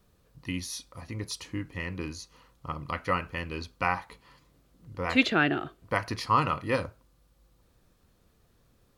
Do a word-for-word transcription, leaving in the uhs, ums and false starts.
these, I think it's two pandas, um, like giant pandas, back, back to China. Back to China, yeah.